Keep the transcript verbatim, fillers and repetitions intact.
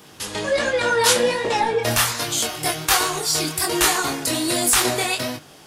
쉽다 또 싫다며 뒤에서 내